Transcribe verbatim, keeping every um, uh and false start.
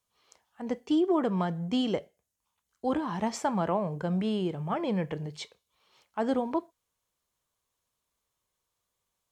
அந்த தீவோட மத்தியில் ஒரு அரச மரம் கம்பீரமாக நின்றுட்டு இருந்துச்சு. அது ரொம்ப